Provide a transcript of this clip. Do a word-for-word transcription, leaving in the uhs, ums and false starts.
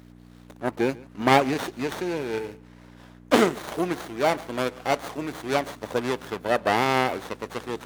אוקיי? מה, יש, יש סכום מסוים, זאת אומרת, עד סכום מסוים שאתה יכול להיות חברה באה, שאתה צריך להיות